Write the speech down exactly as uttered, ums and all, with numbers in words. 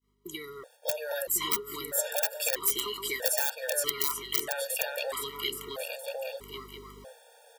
your neurons have one set of healthcare, healthcare, healthcare,